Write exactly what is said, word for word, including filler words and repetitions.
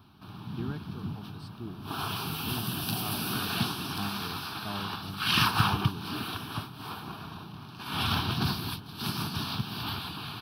Director of the school is